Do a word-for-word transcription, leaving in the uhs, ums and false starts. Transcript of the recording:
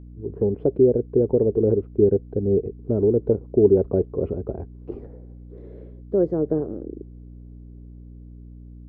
flunssakierrettä ja korvatulehduskierrettä, niin mä luulen, että kuulijat kaikki olisi aika äkkiä. Toisaalta